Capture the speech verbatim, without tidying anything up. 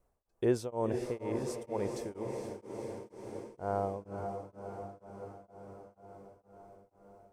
Izone Hayes, twenty-two. Um,